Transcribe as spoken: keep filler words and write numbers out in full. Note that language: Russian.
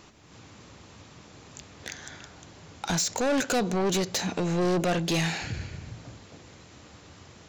а сколько будет в выборге